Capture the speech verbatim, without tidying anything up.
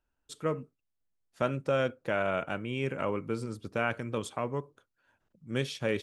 سكراب. فانت كامير او البيزنس بتاعك انت واصحابك مش